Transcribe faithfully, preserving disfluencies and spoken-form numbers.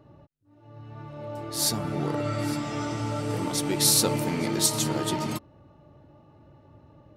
Somewhere, there must be something in this tragedy.